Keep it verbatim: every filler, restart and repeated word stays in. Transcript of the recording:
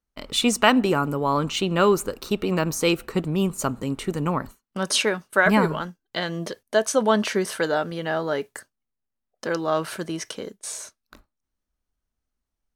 she's been beyond the wall, and she knows that keeping them safe could mean something to the North. That's true, for everyone. Yeah. And that's the one truth for them, you know, like, their love for these kids.